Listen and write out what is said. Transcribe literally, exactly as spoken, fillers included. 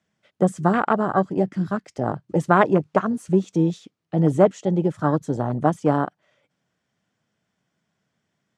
Das war aber auch ihr Charakter. Es war ihr ganz wichtig, eine selbstständige Frau zu sein, was ja